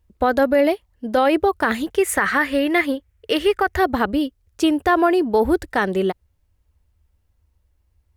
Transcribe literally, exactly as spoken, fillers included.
ବିପଦବେଳେ ଦଇବ କାହିଁକି ସାହା ହେଇନାହିଁ, ଏହି କଥା ଭାବି ଚିନ୍ତାମଣି ବହୁତ୍ କାନ୍ଦିଲା ।